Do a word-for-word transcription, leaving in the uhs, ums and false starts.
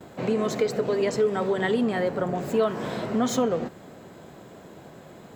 Vimos que esto podía ser una buena línea de promoción, no solo